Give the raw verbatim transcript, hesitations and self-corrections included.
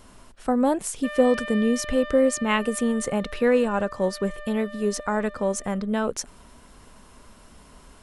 For months he filled the newspapers, magazines, and periodicals with interviews, articles, and notes